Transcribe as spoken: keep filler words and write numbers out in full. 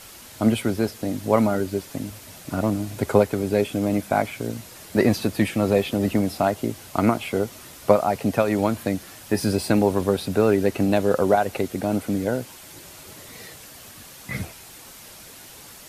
I'm just resisting. What am I resisting? I don't know. The collectivization of manufacture, the institutionalization of the human psyche. I'm not sure. But I can tell you one thing. This is a symbol of reversibility. They can never eradicate the gun from the earth.